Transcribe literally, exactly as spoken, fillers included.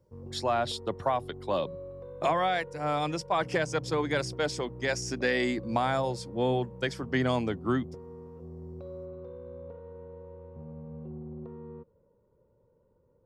slash the Profit Club. All right, uh, on this podcast episode, we got a special guest today, Miles Wold. Thanks for being on the group.